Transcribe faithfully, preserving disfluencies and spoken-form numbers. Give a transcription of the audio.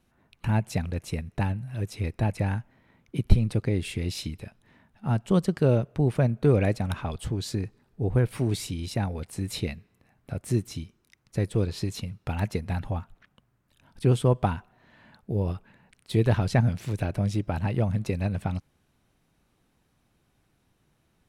他讲的简单，而且大家一听就可以学习的啊。做这个部分对我来讲的好处是，我会复习一下我之前的自己在做的事情，把它简单化，就是说把我觉得好像很复杂的东西，把它用很简单的方式